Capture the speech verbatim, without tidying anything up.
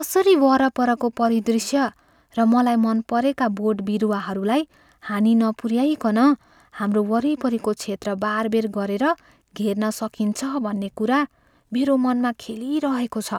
कसरी वरपरको परिदृश्य र मलाई मन परेका बोटबिरुवाहरूलाई हानि नपुऱ्याइकन हाम्रो वरिपरिको क्षेत्र बारबेर गरेर घेर्न सकिन्छ भन्ने कुरा मेरो मनमा खेलिरहेको छ।